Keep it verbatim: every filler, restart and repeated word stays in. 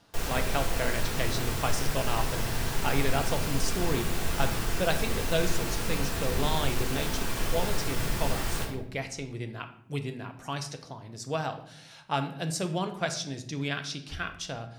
like healthcare and education, the price has gone up, and uh, you know, that's often the story. Uh, but I think that those sorts of things collide with nature, the quality of the products that you're getting within that within that price decline as well. Um, and so one question is, do we actually capture